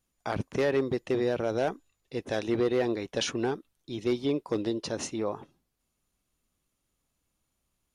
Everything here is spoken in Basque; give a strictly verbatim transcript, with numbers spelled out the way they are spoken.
Artearen betebeharra da, eta aldi berean gaitasuna, ideien kondentsazioa.